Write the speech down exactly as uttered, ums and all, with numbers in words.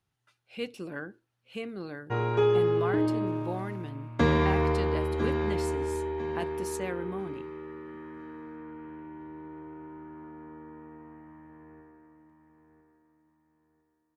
Hitler, Himmler, and Martin Bormann acted as witnesses at the ceremony.